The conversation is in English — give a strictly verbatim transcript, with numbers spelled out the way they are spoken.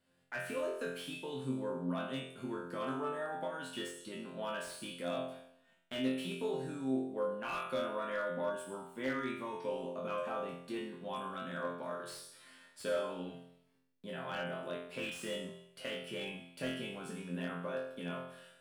I feel like the people who were running, who were gonna run aero bars just didn't want to speak up. And the people who were not gonna run aero bars were very vocal about how they didn't want to run aero bars. So, you know, I don't know, like Payson, Ted King, Ted King wasn't even there, but, you know,